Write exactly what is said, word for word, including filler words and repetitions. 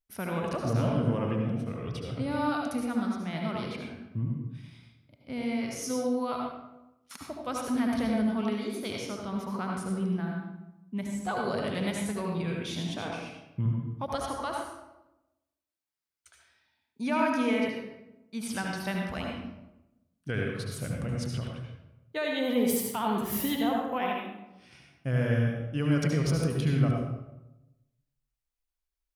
förra året också. Det var våra vinnare förra året, tror jag. Ja, tillsammans med Norge, tror jag. Mm. Eh, så hoppas den här trenden håller i sig så att de får chans att vinna nästa år eller nästa gång Eurovision körs. Mm. Hoppas, hoppas. Jag ger Island fem poäng. Jag ger också fem poäng såklart. Jag ger Island fyra poäng. Eh, jo, men jag tycker också att det är kul att